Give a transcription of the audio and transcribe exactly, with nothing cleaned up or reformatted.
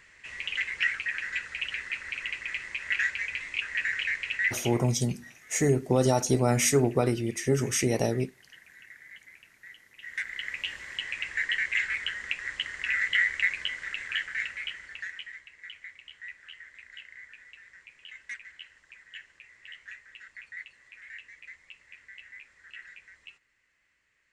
服务中心是国家机关事务管理局直属事业单位。